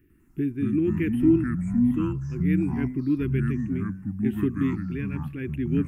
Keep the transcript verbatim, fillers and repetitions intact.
There is no capsule, so again we have to do the appendectomy. It should be clear up slightly.